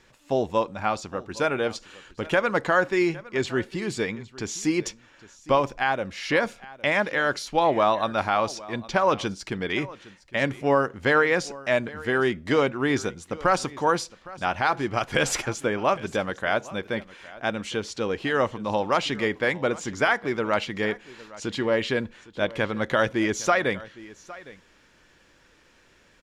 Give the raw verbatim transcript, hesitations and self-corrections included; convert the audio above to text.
full vote in the House of Representatives. But Kevin McCarthy is refusing to seat both Adam Schiff and Eric Swalwell on the House Intelligence Committee, and for various and very good reasons. The press, of course, not happy about this because they love the Democrats and they think Adam Schiff's still a hero from the whole Russiagate thing, but it's exactly the Russiagate situation that Kevin McCarthy is citing.